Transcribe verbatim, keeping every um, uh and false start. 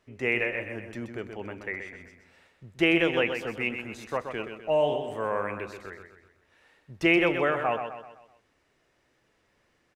data and Hadoop implementations. Data lakes are being constructed all over our industry. Data warehouse